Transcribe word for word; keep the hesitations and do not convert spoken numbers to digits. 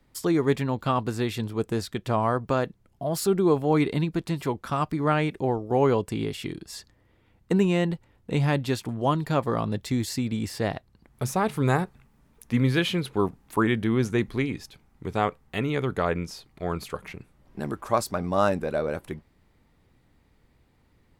mostly original compositions with this guitar, but also to avoid any potential copyright or royalty issues. In the end, they had just one cover on the two C D set. Aside from that, the musicians were free to do as they pleased, without any other guidance or instruction. Never crossed my mind that I would have to